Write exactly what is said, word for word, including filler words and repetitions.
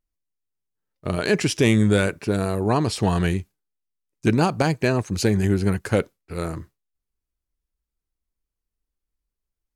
Uh, interesting that uh, Ramaswamy did not back down from saying that he was going to cut um,